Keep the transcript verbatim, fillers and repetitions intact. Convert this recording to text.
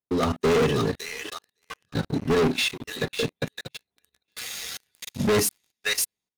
Allah değerini böyle kişi